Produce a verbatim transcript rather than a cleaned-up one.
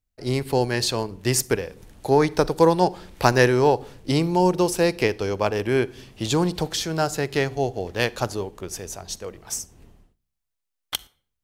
インフォメーションディスプレイ、こういったところのパネルをインモールド成形と呼ばれる非常に特殊な成形方法で数多く生産しております。